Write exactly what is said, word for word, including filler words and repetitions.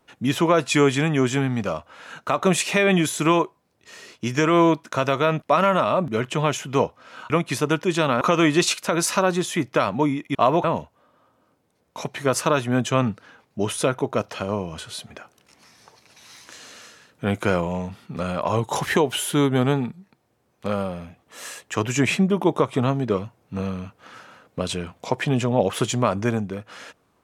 미소가 지어지는 요즘입니다. 가끔씩 해외 뉴스로 이대로 가다간 바나나 멸종할 수도 이런 기사들 뜨잖아요. 아보카도 이제 식탁에 사라질 수 있다. 뭐 이, 이 아보카도 커피가 사라지면 전 못 살 것 같아요. 하셨습니다. 그러니까요. 네, 아유, 커피 없으면은 네, 저도 좀 힘들 것 같긴 합니다. 네, 맞아요. 커피는 정말 없어지면 안 되는데